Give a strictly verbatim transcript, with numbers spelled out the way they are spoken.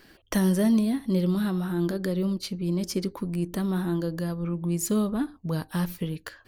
Tanzania nirimwe aha mahanga agari omu kibiina ekirikugiita amahanga ga burigwizooba bwa Africa.